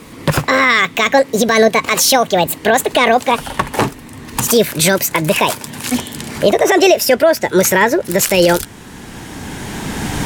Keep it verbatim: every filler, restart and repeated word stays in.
А, как он ебануто отщелкивается. Просто коробка. Стив Джобс, отдыхай. И тут на самом деле все просто. Мы сразу достаем